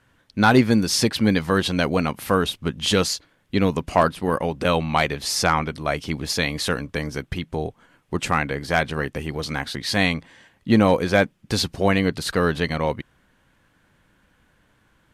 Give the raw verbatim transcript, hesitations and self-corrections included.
not even the six-minute version that went up first, but just, you know, the parts where Odell might have sounded like he was saying certain things that people were trying to exaggerate that he wasn't actually saying. You know, is that disappointing or discouraging at all?